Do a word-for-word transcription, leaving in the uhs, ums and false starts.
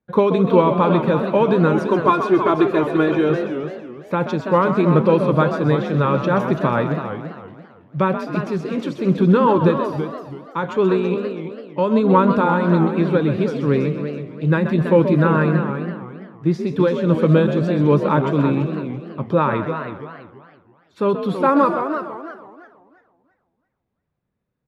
According to our public health ordinance, compulsory public health measures such as quarantine but also vaccination are justified. But it is interesting to know that actually only one time in Israeli history, in nineteen forty-nine, this situation of emergency was actually applied. So to sum up,